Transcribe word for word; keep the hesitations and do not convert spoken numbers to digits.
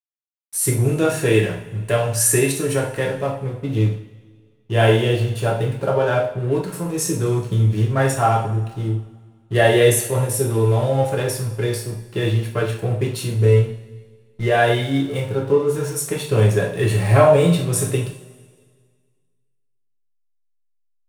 Segunda-feira. Então, sexta eu já quero estar com o meu pedido. E aí a gente já tem que trabalhar com outro fornecedor que envie mais rápido, que e aí esse fornecedor não oferece um preço que a gente pode competir bem. E aí entra todas essas questões. É, realmente você tem que